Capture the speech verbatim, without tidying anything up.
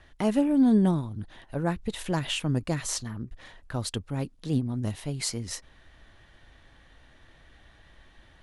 Ever and anon a rapid flash from a gas lamp cast a bright gleam on their faces.